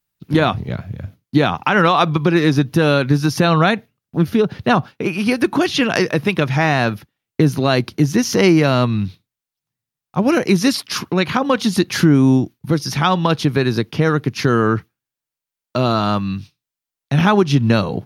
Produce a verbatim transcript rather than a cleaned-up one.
Yeah. Yeah. Yeah. Yeah. I don't know. But is it, uh, does it sound right? We feel now the question I, I think I've have is like, is this a, um, I wonder, is this tr- like, how much is it true versus how much of it is a caricature? Um, and how would you know?